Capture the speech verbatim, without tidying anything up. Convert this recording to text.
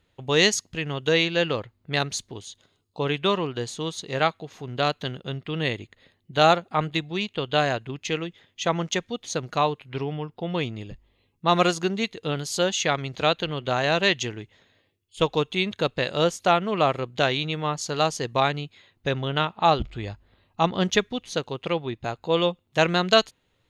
Băiesc prin odăile lor, mi-am spus. Coridorul de sus era cufundat în întuneric, dar am dibuit odaia ducelui și am început să-mi caut drumul cu mâinile. M-am răzgândit însă și am intrat în odaia regelui, socotind că pe ăsta nu l-ar răbda inima să lase banii pe mâna altuia. Am început să cotrobui pe acolo, dar mi-am dat